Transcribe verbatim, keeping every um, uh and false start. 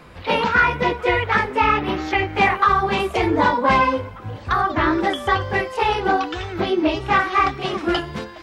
They hide the dirt on Daddy's shirt, they're always in the way. Around the supper table, we make a happy group.